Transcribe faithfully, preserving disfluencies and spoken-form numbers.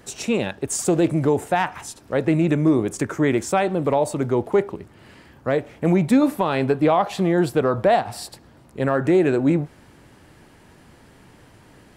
chant, it's so they can go fast, right? They need to move. It's to create excitement, but also to go quickly, right? And we do find that the auctioneers that are best in our data that we